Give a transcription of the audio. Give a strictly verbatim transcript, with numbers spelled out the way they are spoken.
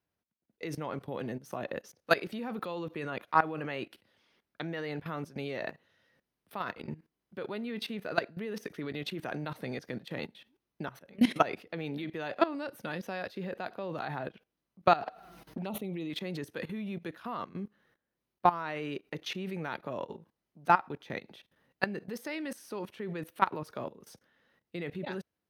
is not important in the slightest. Like, if you have a goal of being like, I want to make a million pounds in a year, fine. But when you achieve that, like, realistically, when you achieve that, nothing is going to change. Nothing. Like, I mean, you'd be like, oh, that's nice. I actually hit that goal that I had. But nothing really changes. But who you become by achieving that goal, that would change. And the, the same is sort of true with fat loss goals. You know, people yeah. are